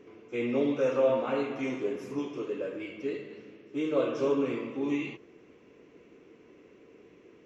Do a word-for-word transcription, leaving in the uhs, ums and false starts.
che non berrò mai più del frutto della vite fino al giorno in cui